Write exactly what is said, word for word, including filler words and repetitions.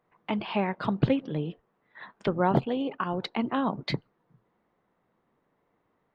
and hair completely, the roughly out and out.